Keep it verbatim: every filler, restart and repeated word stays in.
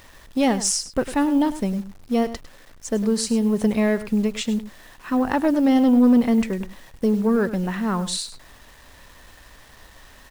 "Yes, but found nothing. Yet," said Lucian with an air of conviction, "however the man and woman entered, they were in the house."